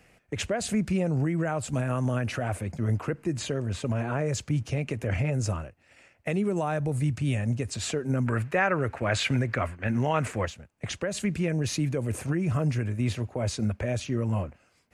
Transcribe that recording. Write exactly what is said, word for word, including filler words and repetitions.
ExpressVPN reroutes my online traffic through encrypted servers so my I S P can't get their hands on it. Any reliable V P N gets a certain number of data requests from the government and law enforcement. ExpressVPN received over three hundred of these requests in the past year alone.